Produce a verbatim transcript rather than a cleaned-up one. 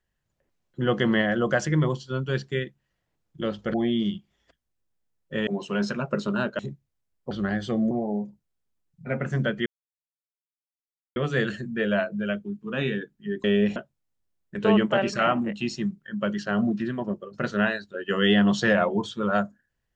Lo que me, lo que hace que me guste tanto es que los per- muy, eh, como suelen ser las personas acá, los personajes son muy representativos de, de la, de la cultura y de, y de que entonces yo empatizaba Totalmente. muchísimo, empatizaba muchísimo con todos los personajes. Entonces yo veía, no sé, a Úrsula.